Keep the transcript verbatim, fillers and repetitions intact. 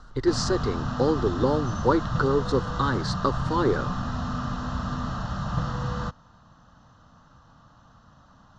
It is setting all the long white curves of ice afire.